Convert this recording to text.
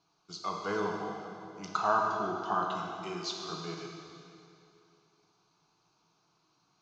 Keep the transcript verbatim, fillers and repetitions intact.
is available and carpool parking is permitted.